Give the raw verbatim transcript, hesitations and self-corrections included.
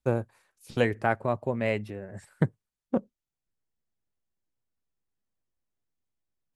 flertar com a comédia.